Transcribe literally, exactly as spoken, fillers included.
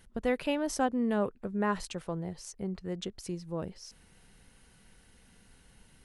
but there came a sudden note of masterfulness into the gypsy's voice.